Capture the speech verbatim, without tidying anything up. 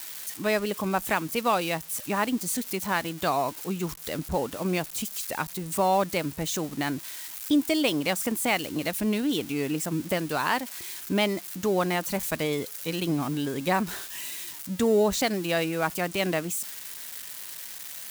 vad jag ville komma fram till var ju att jag hade inte suttit här idag och gjort en podd om jag tyckte att du var den personen, inte längre, jag ska inte säga längre, för nu är du ju liksom den du är. Men då när jag träffade dig i Lingonligan, då kände jag ju att jag det enda visste